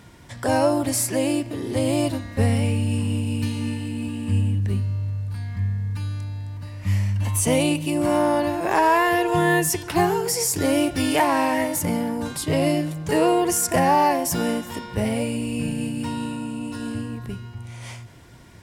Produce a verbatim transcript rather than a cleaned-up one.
Go to sleep a little baby. I'll take you on a ride once you close your sleepy eyes, and we'll drift through the skies with the baby.